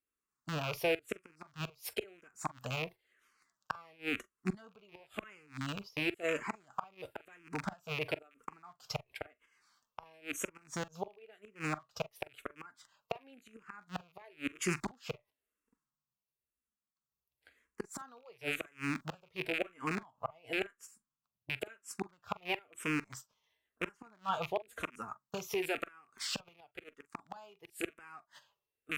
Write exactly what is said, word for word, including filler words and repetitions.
You know, so, so for example, you're skilled at something, and nobody will hire you, so you say, hey, I'm a valuable person because I'm, I'm an architect, right? And someone says, well, we don't need any architects, thank you very much. That means you have no value, which is bullshit. The sun always has value, whether people want it or not, right? And that's that's what they're coming out from this. And that's why the Knight of Wands comes up. This is about showing up in a different way. This is about